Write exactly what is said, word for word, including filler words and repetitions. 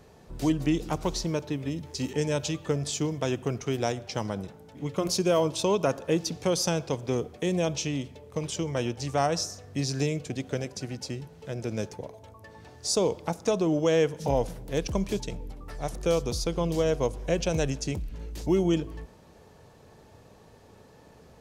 will be approximately the energy consumed by a country like Germany. We consider also that eighty percent of the energy consumed by a device is linked to the connectivity and the network. So, after the wave of edge computing, after the second wave of edge analytics, we will